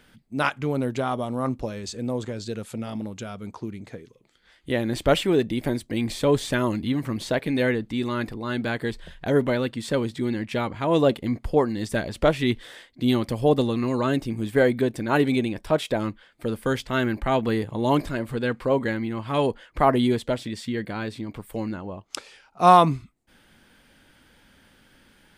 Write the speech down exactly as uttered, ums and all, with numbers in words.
not doing their job on run plays, and those guys did a phenomenal job, including Caleb. Yeah, and especially with the defense being so sound, even from secondary to D-line to linebackers, everybody, like you said, was doing their job. How, like, important is that, especially, you know, to hold the Lenoir-Rhyne team, who's very good, to not even getting a touchdown for the first time in probably a long time for their program? You know, how proud are you, especially to see your guys, you know, perform that well? Um,